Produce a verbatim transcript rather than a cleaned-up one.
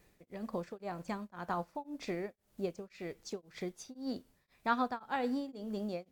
人口数量将达到峰值，也就是九十七亿。然后到二一零零年